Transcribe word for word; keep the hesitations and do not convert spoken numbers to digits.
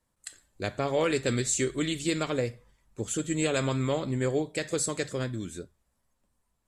La parole est à Monsieur Olivier Marleix, pour soutenir l'amendement numéro quatre cent quatre-vingt-douze.